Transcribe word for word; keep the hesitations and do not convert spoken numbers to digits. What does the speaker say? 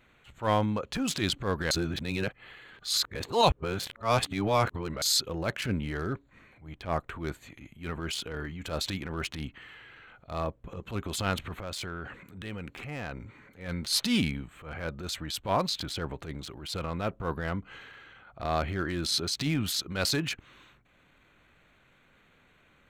from Tuesday's program. Election year, we talked with Univers- or Utah State University uh, political science professor Damon Cann, and Steve had this response to several things that were said on that program. Uh, here is uh, Steve's message.